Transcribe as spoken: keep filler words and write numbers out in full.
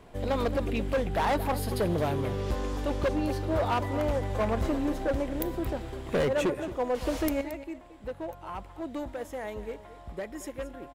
है ना, मतलब people die for such environment. तो कभी इसको आपने कमर्शियल यूज करने के लिए सोचा? मेरा मतलब कमर्शियल तो ये है कि देखो आपको दो पैसे आएंगे, दैट इज सेकेंडरी।